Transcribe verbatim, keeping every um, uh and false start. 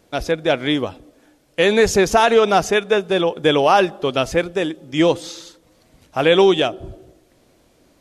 nacer de arriba. Es necesario nacer desde lo, de lo alto, nacer de Dios. Aleluya.